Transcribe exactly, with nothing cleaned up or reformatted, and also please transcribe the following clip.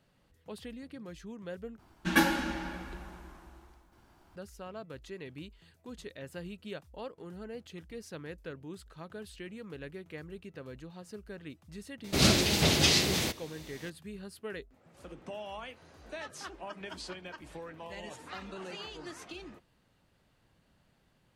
Australia के मशहूर Melbourne दस साला बच्चे ने भी कुछ ऐसा ही किया और उन्होंने छिलके समेत तरबूज खाकर स्टेडियम में लगे कैमरे की तवज्जो हासिल कर ली, जिसे टीवी कमेंटेटर्स भी हंस पड़े।